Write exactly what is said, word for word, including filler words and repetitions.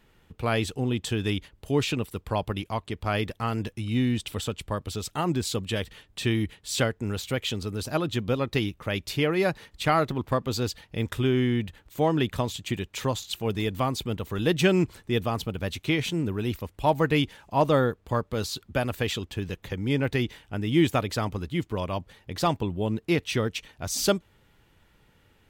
applies only to the portion of the property occupied and used for such purposes and is subject to certain restrictions. And there's eligibility criteria. Charitable purposes include formally constituted trusts for the advancement of religion, the advancement of education, the relief of poverty, other purpose beneficial to the community. And they use that example that you've brought up. Example one, a church, a simple